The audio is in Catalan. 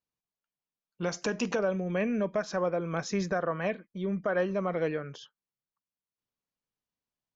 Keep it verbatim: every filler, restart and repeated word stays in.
L'estètica del moment no passava del massís de Romer i un parell de margallons.